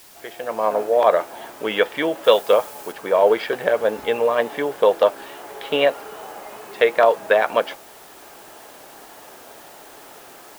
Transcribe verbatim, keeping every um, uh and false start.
Sufficient amount of water where your fuel filter, which we always should have an inline fuel filter, can't take out that much